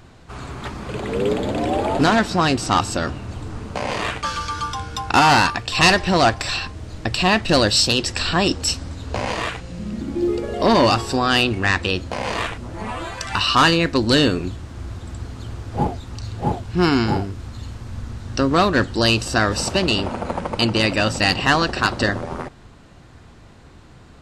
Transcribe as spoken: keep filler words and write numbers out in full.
Not a flying saucer. Ah, a caterpillar, a caterpillar-shaped kite. Oh, a flying rabbit. A hot air balloon. Hmm. The rotor blades are spinning, and there goes that helicopter.